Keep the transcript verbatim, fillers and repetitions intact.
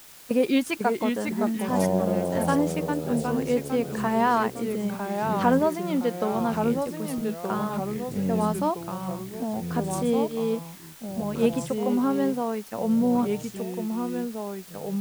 되게 일찍 갔거든. 일찍 한 사십 분에서 한 시간 정도 일찍 가야 이제 가야 다른 선생님들도 워낙 다른 일찍 오시니까 이제 와서 어, 같이 뭐 얘기 조금 하면서 이제 업무 얘기 조금 하면서 이제 업무